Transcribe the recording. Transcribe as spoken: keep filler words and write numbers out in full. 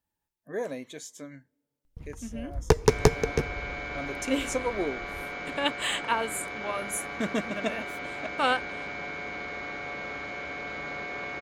Really? Just some kids mm-hmm. uh, on the teats of a wolf. As was the myth. But